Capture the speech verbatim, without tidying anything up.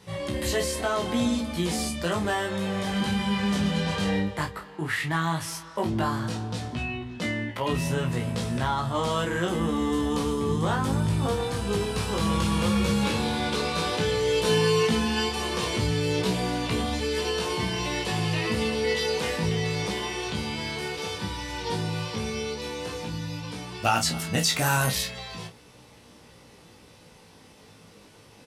přestal býti stromem, tak už nás oba pozvi nahoru. Václav Neckář